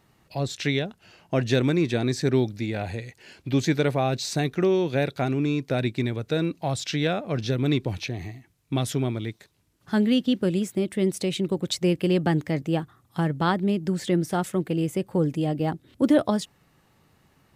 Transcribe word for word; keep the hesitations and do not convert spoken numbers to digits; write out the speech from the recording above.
Austria और Germany जाने से रोक दिया है। दूसरी तरफ आज सैकड़ों गैर कानूनी तारिकीन वतन ऑस्ट्रिया और जर्मनी पहुंचे हैं। मासूमा मलिक। हंगरी की पुलिस ने ट्रेन स्टेशन को कुछ देर के लिए बंद कर दिया और बाद में दूसरे मुसाफिरों के लिए इसे खोल दिया गया। उधर